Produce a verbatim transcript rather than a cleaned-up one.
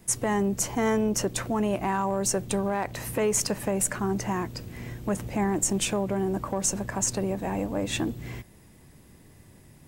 spend ten to twenty hours of direct face-to-face contact with parents and children in the course of a custody evaluation.